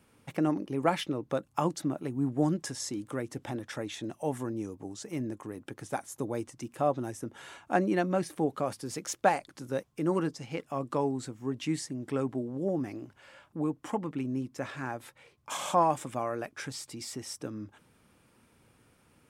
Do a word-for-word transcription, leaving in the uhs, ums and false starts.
economically rational, but ultimately we want to see greater penetration of renewables in the grid because that's the way to decarbonise them. And, you know, most forecasters expect that in order to hit our goals of reducing global warming, we'll probably need to have half of our electricity system